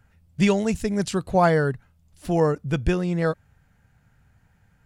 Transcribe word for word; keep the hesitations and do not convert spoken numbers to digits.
The only thing that's required for the billionaire